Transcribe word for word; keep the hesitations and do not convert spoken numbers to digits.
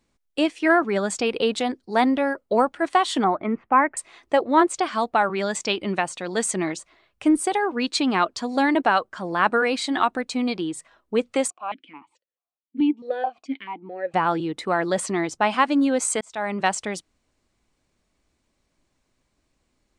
If you're a real estate agent, lender, or professional in Sparks that wants to help our real estate investor listeners, consider reaching out to learn about collaboration opportunities with this podcast. We'd love to add more value to our listeners by having you assist our investors